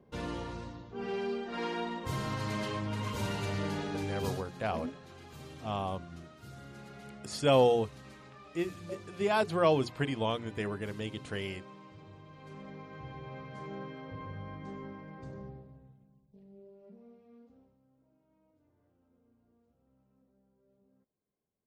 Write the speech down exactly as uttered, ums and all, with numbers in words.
It never worked out. Um, so it, the odds were always pretty long that they were going to make a trade.